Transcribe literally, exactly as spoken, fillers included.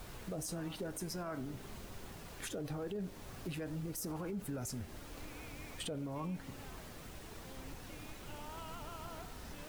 Was soll ich dazu sagen? Stand heute, ich werde mich nächste Woche impfen lassen. Stand morgen,